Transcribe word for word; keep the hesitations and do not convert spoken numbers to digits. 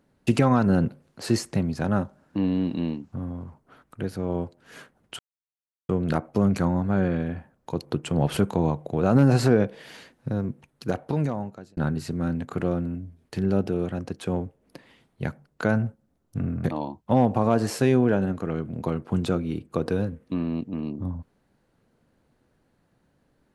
직영하는 시스템이잖아. 음, 음, 어, 그래서 좀 나쁜 경험할 것도 좀 없을 것 같고 나는 사실 음, 나쁜 경험까지는 아니지만 그런 딜러들한테 좀 약간 음, 어, 어 바가지 쓰이오라는 그런 걸 본 적이 있거든. 음, 음. 어,